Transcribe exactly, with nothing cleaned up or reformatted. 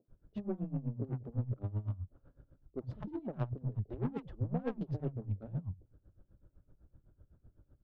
찍어주는 걸 보니까 그 사진이 나왔는데 여기 정말 기사를 보니까요.